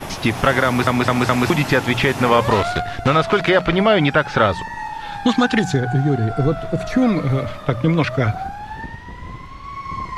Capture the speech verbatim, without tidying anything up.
В программы «Самый-самый-самый» будете отвечать на вопросы. Но, насколько я понимаю, не так сразу. Ну, смотрите, Юрий, вот в чем, так немножко